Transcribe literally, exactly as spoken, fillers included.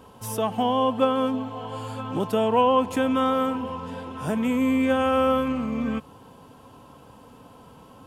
سحابا متراكما هنيئا